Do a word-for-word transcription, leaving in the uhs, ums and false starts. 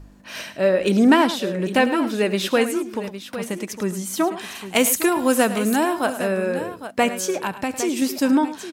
Euh, et l'image, le tableau que vous avez choisi pour, pour cette exposition, est-ce que Rosa Bonheur euh, pâtit, a pâti justement